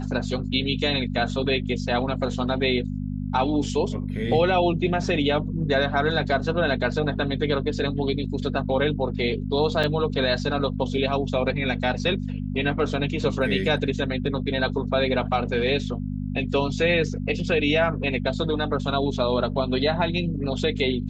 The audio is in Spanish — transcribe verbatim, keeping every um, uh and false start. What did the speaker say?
castración química en el caso de que sea una persona de abusos. Ok. O la última sería ya dejarlo en la cárcel, pero en la cárcel honestamente creo que sería un poquito injusto hasta por él, porque todos sabemos lo que le hacen a los posibles abusadores en la cárcel y una persona esquizofrénica Ok. tristemente no tiene la culpa de gran parte de eso. Entonces, eso sería en el caso de una persona abusadora. Cuando ya es alguien, no sé, que